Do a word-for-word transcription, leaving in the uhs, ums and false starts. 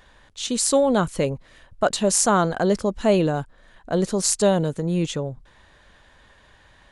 She saw nothing but her son, a little paler, a little sterner than usual.